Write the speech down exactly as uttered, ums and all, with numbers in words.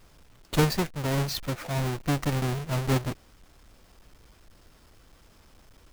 Joseph Bowles performed repeatedly under the